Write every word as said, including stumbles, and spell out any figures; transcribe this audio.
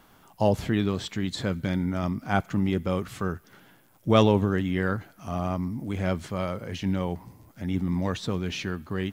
All three of those streets have been um, after me about for well over a year. Um, we have, uh, as you know, and even more so this year, great